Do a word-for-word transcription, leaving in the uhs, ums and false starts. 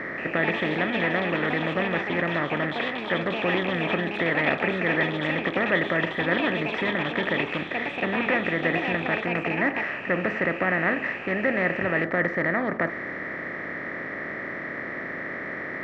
வழிபாடு செய்யலாம். இல்லைன்னா உங்களுடைய முகம் வசீகரமாகணும், ரொம்ப பொலிவு முகம் தேவை அப்படிங்கிறத நீங்கள் நினைத்து கூட வழிபாடு செய்தாலும் அது நிச்சயம் நமக்கு கிடைக்கும். இந்த மூன்றாம் பிறை தரிசனம் பார்த்தீங்க அப்படின்னா ரொம்ப சிறப்பான நாள். எந்த நேரத்தில் வழிபாடு செய்யலைன்னா ஒரு பத்து